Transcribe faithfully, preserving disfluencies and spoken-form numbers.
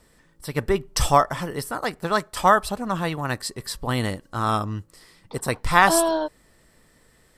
it's like a big tarp. It's not like, they're like tarps. I don't know how you want to ex explain it. Um, it's like past, uh,